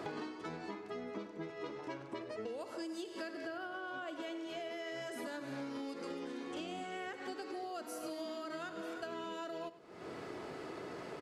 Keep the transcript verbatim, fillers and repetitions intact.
Ох, никогда я не забуду этот год сорок второй.